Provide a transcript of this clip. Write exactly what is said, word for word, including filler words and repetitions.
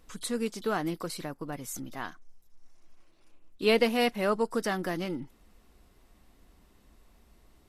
부추기지도 않을 것이라고 말했습니다. 이에 대해 베어보크 장관은